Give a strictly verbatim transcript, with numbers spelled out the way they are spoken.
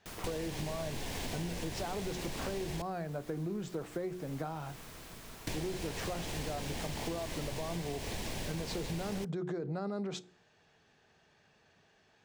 depraved mind. And it's out of this depraved mind that they lose their faith in God. They lose their trust in God and become corrupt and abominable. And it says, none who do good, none understand.